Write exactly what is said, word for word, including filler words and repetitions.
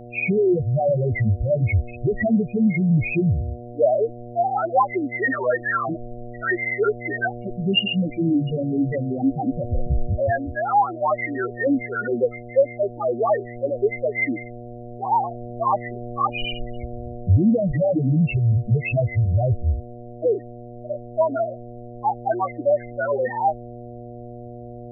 serious violations, right? What kind of things are you seeing? Well, uh, I'm watching dinner right now. I should get up. This is making me very, very uncomfortable. And now I'm watching your intern who looks just like my wife, and it looks like she's, wow, awesome, awesome. You don't have an intern that looks like your wife. Hey, oh no, I, I must have accidentally had